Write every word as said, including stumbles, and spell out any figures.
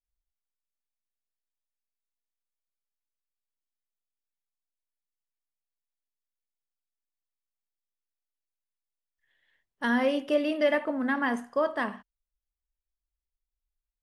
Ay, qué lindo, era como una mascota.